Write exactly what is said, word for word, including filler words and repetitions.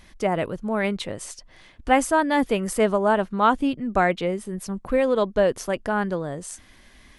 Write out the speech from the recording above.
at it with more interest, but I saw nothing save a lot of moth-eaten barges and some queer little boats like gondolas.